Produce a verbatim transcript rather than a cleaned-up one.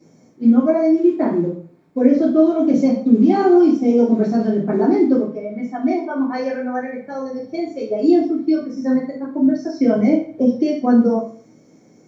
y no para debilitarlo. Por eso todo lo que se ha estudiado y se ha ido conversando en el Parlamento, porque en esa mes vamos a ir a renovar el estado de emergencia y ahí han surgido precisamente estas conversaciones, es que cuando